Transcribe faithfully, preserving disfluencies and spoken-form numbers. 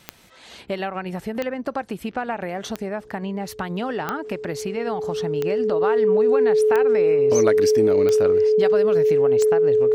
En la organización del evento participa la Real Sociedad Canina Española, que preside don José Miguel Doval. Muy buenas tardes. Hola, Cristina, buenas tardes. Ya podemos decir buenas tardes, porque